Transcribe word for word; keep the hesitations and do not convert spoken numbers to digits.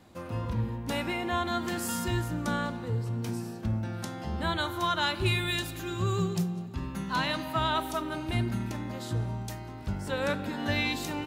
Maybe none of this is my business. None of what I hear is true. I am far from the mint condition. Circulation